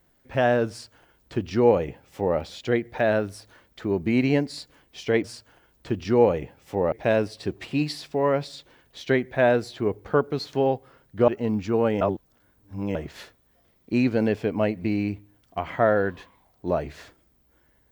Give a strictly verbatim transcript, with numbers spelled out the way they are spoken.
paths to joy for us, straight paths to obedience, straight to joy for us, paths to peace for us, straight paths to a purposeful, God-enjoying life, even if it might be a hard life.